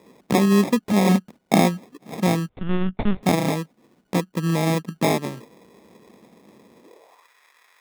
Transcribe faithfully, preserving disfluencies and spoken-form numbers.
I use a pen as from three to five, but the more the better.